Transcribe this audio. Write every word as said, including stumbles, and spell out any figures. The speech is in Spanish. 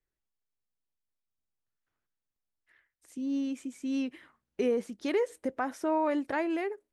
Sí, sí, sí. Eh, si quieres, te paso el tráiler